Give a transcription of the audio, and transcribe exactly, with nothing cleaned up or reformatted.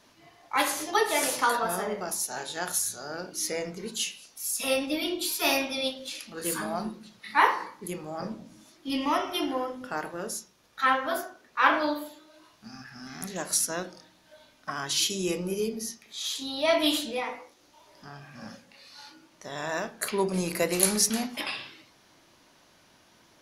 Açsın yani kalbasa. Kalbasa, жақсы. Сэндвич. Сэндвич, сэndвич. Limon. Ha? Limon. Limon, limon. Қарбыз. Қарбыз, арбуз. Жақсы. Шия не дейміз? Шия, вишня. Так, клубника дегеніміз не?